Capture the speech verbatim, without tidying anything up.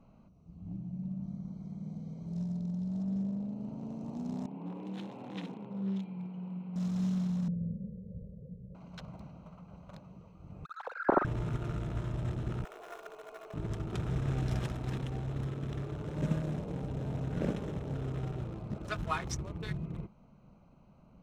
Is that flag still up there?